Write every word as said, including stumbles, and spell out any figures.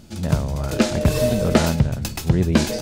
Now, uh, I got something going on. I'm really excited.